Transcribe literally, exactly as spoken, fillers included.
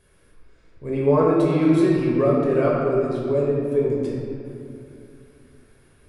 When he wanted to use it, he rubbed it up with his wetted fingertip.